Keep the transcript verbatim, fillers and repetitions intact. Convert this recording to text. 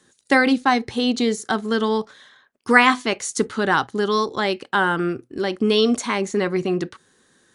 thirty-five pages of little graphics to put up, little like um like name tags and everything to